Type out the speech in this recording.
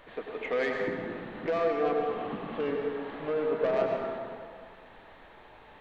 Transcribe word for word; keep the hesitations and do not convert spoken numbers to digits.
At the tree, going up to move the bar.